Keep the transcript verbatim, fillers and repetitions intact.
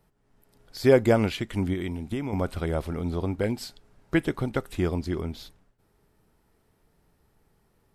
Sehr gerne schicken wir Ihnen Demomaterial von unseren Bands. Bitte kontaktieren Sie uns.